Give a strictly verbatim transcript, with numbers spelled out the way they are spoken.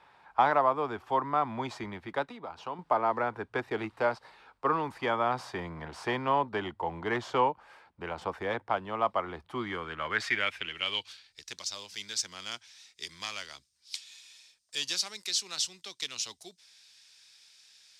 ha agravado de forma muy significativa. Son palabras de especialistas pronunciadas en el seno del Congreso de la Sociedad Española para el Estudio de la Obesidad, celebrado este pasado fin de semana en Málaga. Eh, ya saben que es un asunto que nos ocupa.